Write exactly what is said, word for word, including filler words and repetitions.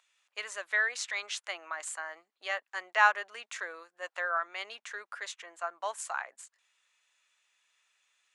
It is a very strange thing, my son, yet undoubtedly true, that there are many true Christians on both sides.